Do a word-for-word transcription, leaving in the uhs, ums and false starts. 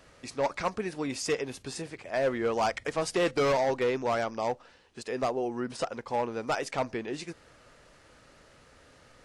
It's not. Camping is where you sit in a specific area. Like, if I stayed there all game where I am now, just in that little room sat in the corner, then that is camping. As you can